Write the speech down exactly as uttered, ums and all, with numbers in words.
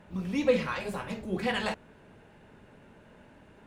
มึงรีบไปหาเอกสารให้กูแค่นั้นแหละ